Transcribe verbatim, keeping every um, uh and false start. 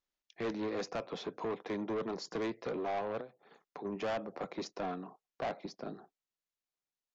Egli è stato sepolto in Durand Street, Lahore, Punjab, Pakistan.